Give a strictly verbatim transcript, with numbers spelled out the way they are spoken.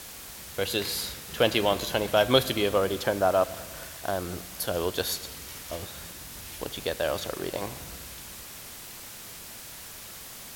verses twenty-one to twenty-five. Most of you have already turned that up, um, so I will just, I'll, once you get there, I'll start reading.